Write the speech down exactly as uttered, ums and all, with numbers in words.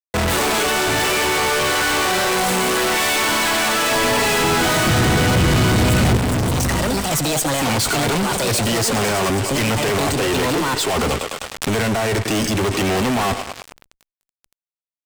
നമസ്കാരം, S B S Malayalam ഇന്നത്തെ വാർത്തയിലേക്ക് സ്വാഗതം. ഇന്ന് രണ്ടായിരത്തി ഇരുപത്തി മൂന്ന് മാർച്ച്